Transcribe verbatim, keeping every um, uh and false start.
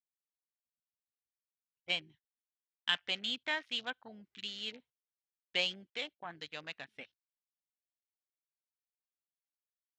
Ten, apenitas iba a cumplir veinte cuando yo me casé.